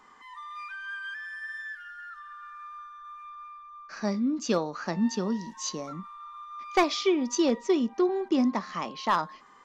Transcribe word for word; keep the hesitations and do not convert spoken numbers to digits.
很久很久以前，在世界最东边的海上，